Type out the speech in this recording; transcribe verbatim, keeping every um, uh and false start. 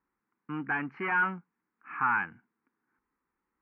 唔但將喊，